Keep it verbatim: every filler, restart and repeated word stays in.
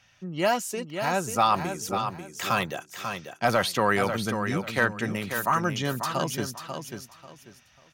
Yes, it yes, has it zombies. Has zombies. Kinda, kinda. As our story As opens, our story a new opens, character new named character Farmer Jim, Jim tells his tells his tells his